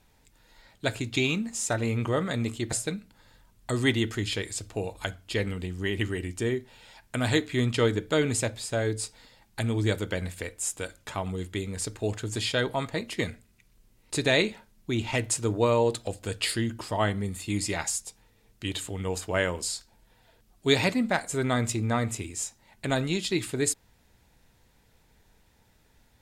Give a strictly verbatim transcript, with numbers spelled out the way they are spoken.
Lucky Jean, Sally Ingram and Nikki Preston, I really appreciate your support. I genuinely really, really do. And I hope you enjoy the bonus episodes and all the other benefits that come with being a supporter of the show on Patreon. Today, we head to the world of the true crime enthusiast, beautiful North Wales. We are heading back to the nineteen nineties, and unusually for this